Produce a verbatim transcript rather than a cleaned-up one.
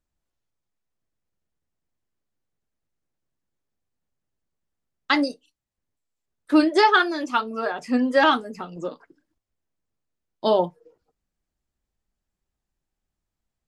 아니, 존재하는 장소야. 존재하는 장소. 어,